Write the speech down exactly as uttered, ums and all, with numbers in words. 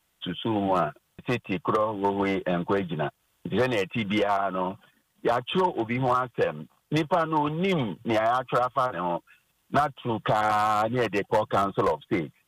susu a city kro we enkwagina je T B R no ya tro obi ho asem nipa no nim ne ya trafa ne ho na truka near the core council of state